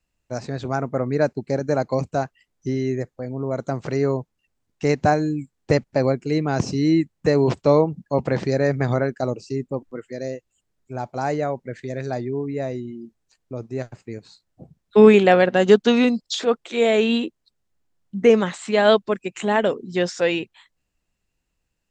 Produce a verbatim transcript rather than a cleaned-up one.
Gracias, me sumaron, pero mira, tú que eres de la costa y después en un lugar tan frío, ¿qué tal te pegó el clima? ¿Así te gustó o prefieres mejor el calorcito, prefieres la playa o prefieres la lluvia y los días fríos? Uy, la verdad, yo tuve un choque ahí demasiado porque, claro, yo soy